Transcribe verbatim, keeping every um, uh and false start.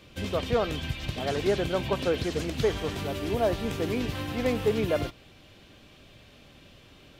situación. La galería tendrá un costo de siete mil pesos, la tribuna de quince mil y veinte mil. La